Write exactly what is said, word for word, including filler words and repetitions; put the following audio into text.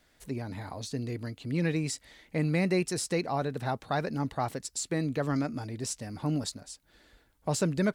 the unhoused in neighboring communities and mandates a state audit of how private nonprofits spend government money to stem homelessness. While some Democrats